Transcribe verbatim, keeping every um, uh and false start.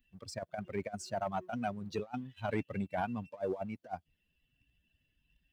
mempersiapkan pernikahan secara matang, namun jelang hari pernikahan mempelai wanita